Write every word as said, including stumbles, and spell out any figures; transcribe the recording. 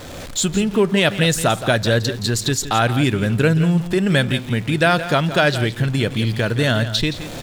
supreme court ਨੇ ਆਪਣੇ ਸਾਬਕਾ ਜੱਜ ਜਸਟਿਸ ਆਰ ਵੀ ਰਵਿੰਦਰਨ ਨੂੰ ਤਿੰਨ ਮੈਂਬਰੀ ਕਮੇਟੀ ਦਾ ਕੰਮਕਾਜ ਵੇਖਣ ਦੀ ਅਪੀਲ ਕਰਦਿਆਂ ਛੇ